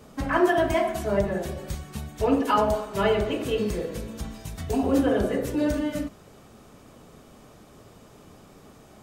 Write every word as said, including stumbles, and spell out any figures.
Andere Werkzeuge und auch neue Blickwinkel, um unsere Sitzmöbel